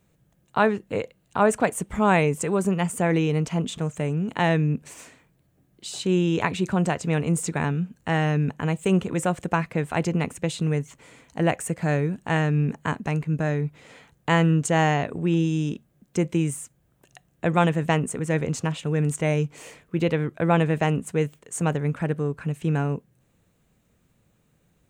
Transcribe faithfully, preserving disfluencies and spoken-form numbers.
I was it, I was quite surprised. It wasn't necessarily an intentional thing. Um, she actually contacted me on Instagram, um, and I think it was off the back of, I did an exhibition with Alexa Coe um, at Benck and Bow, and uh, we did these, a run of events. It was over International Women's Day. We did a, a run of events with some other incredible kind of female